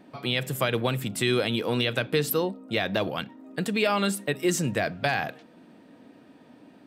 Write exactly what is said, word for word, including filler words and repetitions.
and you have to fight a one v two and you only have that pistol, yeah, that one. And to be honest, it isn't that bad.